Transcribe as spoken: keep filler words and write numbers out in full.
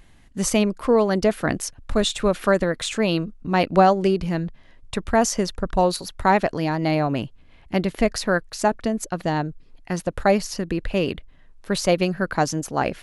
The same cruel indifference, pushed to a further extreme, might well lead him to press his proposals privately on Naomi, and to fix her acceptance of them as the price to be paid for saving her cousin's life.